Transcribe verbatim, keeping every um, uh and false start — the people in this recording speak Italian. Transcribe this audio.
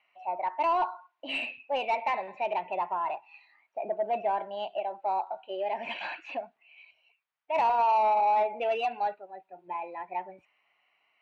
eccetera, però poi in realtà non c'è granché da fare, cioè, dopo due giorni era un po' ok, ora cosa faccio? Però devo dire è molto molto bella, te la consiglio.